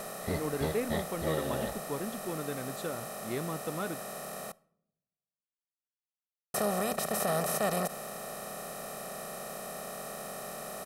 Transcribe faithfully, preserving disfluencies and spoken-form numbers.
என்னோட ரிட்டையர்மெண்ட் ஃபண்டோட மதிப்பு குறைஞ்சு போனதை நினைச்சா ஏமாத்தமா இருக்கு. So reach the sound setting.